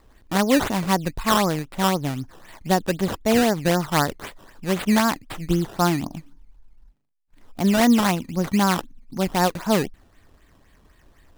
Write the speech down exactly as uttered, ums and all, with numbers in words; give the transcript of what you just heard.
I wish I had the power to tell them that the despair of their hearts was not to be final, and their night was not without hope.